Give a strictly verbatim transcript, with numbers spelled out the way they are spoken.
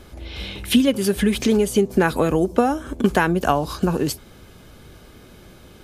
Viele dieser Flüchtlinge sind nach Europa und damit auch nach Österreich.